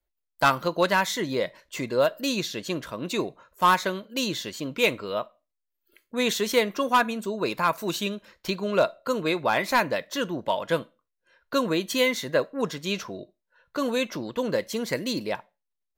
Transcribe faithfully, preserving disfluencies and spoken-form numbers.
党和国家事业取得历史性成就，发生历史性变革，为实现中华民族伟大复兴提供了更为完善的制度保证，更为坚实的物质基础，更为主动的精神力量。